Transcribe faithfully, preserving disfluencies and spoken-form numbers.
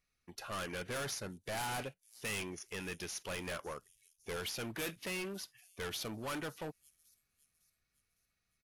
time. Now, there are some bad things in the display network. There are some good things. There are some wonderful